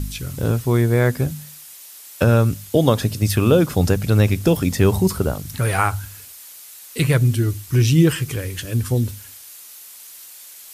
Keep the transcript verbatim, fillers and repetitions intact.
uh, voor je werken. Um, ondanks dat je het niet zo leuk vond, heb je dan denk ik toch iets heel goed gedaan. Nou ja, ik heb natuurlijk plezier gekregen. En ik vond